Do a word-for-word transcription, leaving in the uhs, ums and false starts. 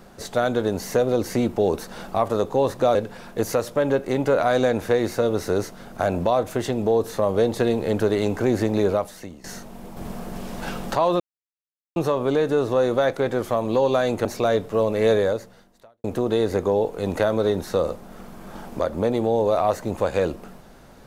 Stranded in several seaports after the Coast Guard is suspended inter-island ferry services and barred fishing boats from venturing into the increasingly rough seas. Thousands of villagers were evacuated from low-lying slide-prone areas starting two days ago in Camarines Sur, but many more were asking for help.